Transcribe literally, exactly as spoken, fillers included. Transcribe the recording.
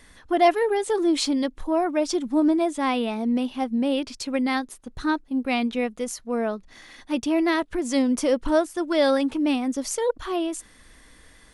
Whatever resolution a poor wretched woman as I am may have made to renounce the pomp and grandeur of this world, I dare not presume to oppose the will and commands of so pious